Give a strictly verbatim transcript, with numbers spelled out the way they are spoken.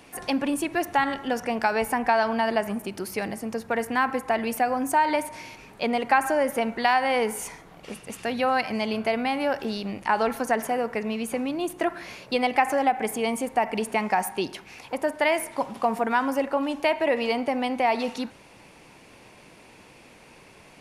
En principio están los que encabezan cada una de las instituciones. Entonces, por SNAP está Luisa González. En el caso de Semplades estoy yo en el intermedio y Adolfo Salcedo, que es mi viceministro, y en el caso de la presidencia está Cristian Castillo. Estos tres conformamos el comité, pero evidentemente hay equipos